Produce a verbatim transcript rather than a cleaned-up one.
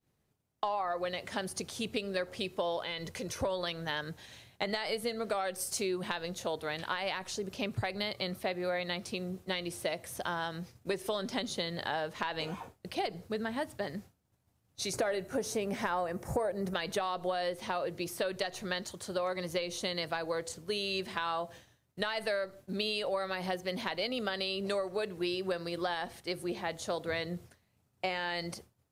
are when it comes to keeping their people and controlling them. And that is in regards to having children. I actually became pregnant in February nineteen ninety-six um, with full intention of having a kid with my husband. She started pushing how important my job was, how it would be so detrimental to the organization if I were to leave, how neither me or my husband had any money, nor would we when we left if we had children. And